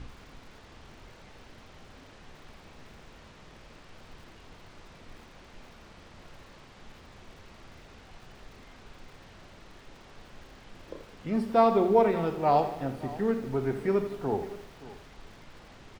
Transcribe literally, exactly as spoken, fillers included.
Install the water inlet valve and secure it with a Phillips screw.